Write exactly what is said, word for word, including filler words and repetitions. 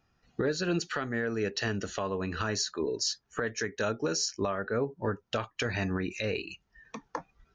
Residents primarily attend the following high schools: Frederick Douglass, Largo, or Doctor Henry A.